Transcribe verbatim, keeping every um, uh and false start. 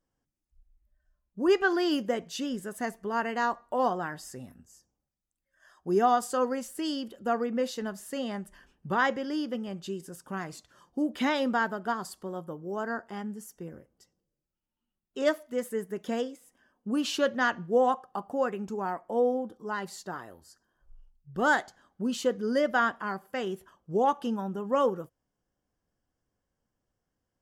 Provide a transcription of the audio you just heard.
We believe that Jesus has blotted out all our sins. We also received the remission of sins by believing in Jesus Christ, who came by the gospel of the water and the Spirit. If this is the case, we should not walk according to our old lifestyles, but we should live out our faith walking on the road of